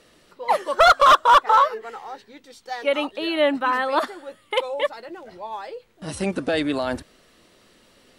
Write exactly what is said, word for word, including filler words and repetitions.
Cool. Okay, I'm going to ask you to stand Getting up. Getting eaten by a lot. with goals. I don't know why. I think the baby lion.